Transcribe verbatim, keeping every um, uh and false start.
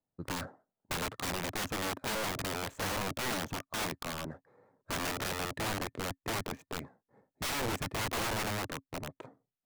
Mutta jotka olivat asuneet Hollantilaisessa oman työnsä aikaan, hänen työntekijät tietysti, ja ihmiset, joita hän oli opettanut.